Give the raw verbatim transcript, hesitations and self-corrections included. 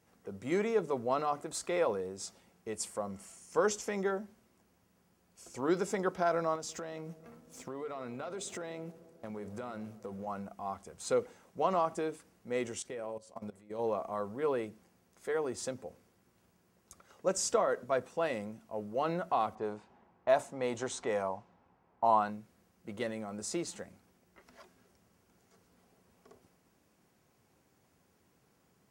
The beauty of the one octave scale is it's from first finger, through the finger pattern on a string, through it on another string, and we've done the one octave. So one octave major scales on the viola are really fairly simple. Let's start by playing a one octave F major scale on, beginning on the C string.